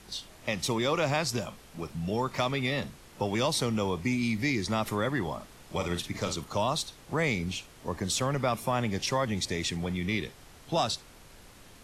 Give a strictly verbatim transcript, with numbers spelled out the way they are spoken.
and Toyota has them, with more coming in. But we also know a B E V is not for everyone, whether it's because of cost, range, or concern about finding a charging station when you need it. Plus,